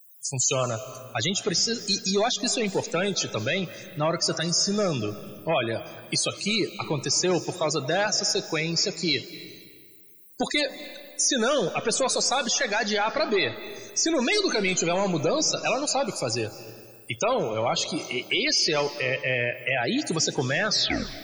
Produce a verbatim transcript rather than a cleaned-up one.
funciona. A gente precisa, e, e eu acho que isso é importante também na hora que você está ensinando. Olha, isso aqui aconteceu por causa dessa sequência aqui. Porque, senão, a pessoa só sabe chegar de A para B. Se no meio do caminho tiver uma mudança, ela não sabe o que fazer. Então, eu acho que esse é, é, é, é aí que você começa